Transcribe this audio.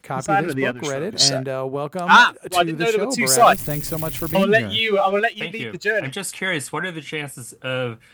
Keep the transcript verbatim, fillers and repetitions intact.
copy this book, read it, and uh, welcome ah, to well, the show, Brad. Thanks so much for being here. I'll let here. you. I will let you Thank lead you. the journey. I'm just curious. What are the chances of